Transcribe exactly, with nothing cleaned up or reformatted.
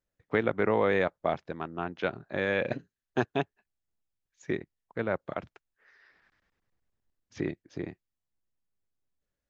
Quella però è a parte, mannaggia. Eh, Sì, quella è a parte. Sì, sì.